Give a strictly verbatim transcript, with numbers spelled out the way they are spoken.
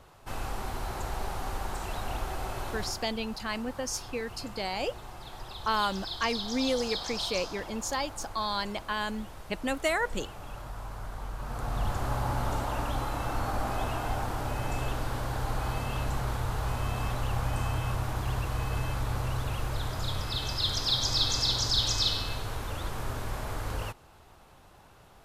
for spending time with us here today. Um, I really appreciate your insights on um, hypnotherapy.